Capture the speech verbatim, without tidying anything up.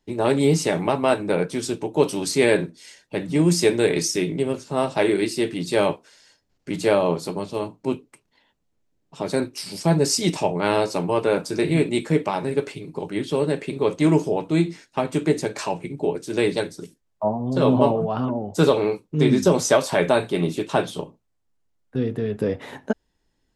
然后你也想慢慢的就是不过主线，很悠闲的也行，因为它还有一些比较比较怎么说不，好像煮饭的系统啊什么的之类，因为你可以把那个苹果，比如说那苹果丢入火堆，它就变成烤苹果之类这样子，这种哦，梦，哇哦，这种对对，这嗯，种小彩蛋给你去探索。对对对。